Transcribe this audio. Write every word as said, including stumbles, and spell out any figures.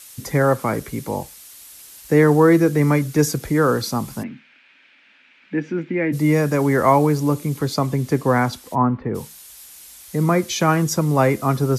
terrify people. They are worried that they might disappear or something. This is the idea that we are always looking for something to grasp onto. It might shine some light onto the